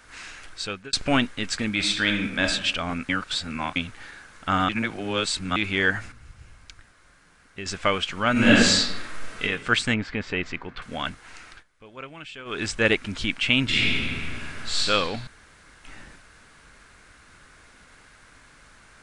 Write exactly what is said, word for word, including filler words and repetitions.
So at this point, it's going to be stream messaged on your login. Um, what was do here is if I was to run this, it, first thing it's going to say it's equal to one. But what I want to show is that it can keep changing. So